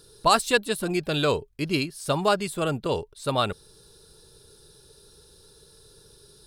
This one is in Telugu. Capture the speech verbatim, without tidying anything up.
పాశ్చాత్య సంగీతంలో ఇది సంవాది స్వరంతో సమానం.